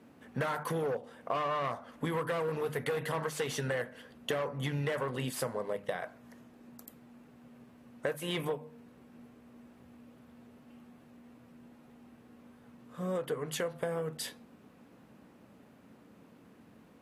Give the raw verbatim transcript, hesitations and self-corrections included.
Not cool. Uh, we were going with a good conversation there. Don't, you never leave someone like that. That's evil. Oh, don't jump out.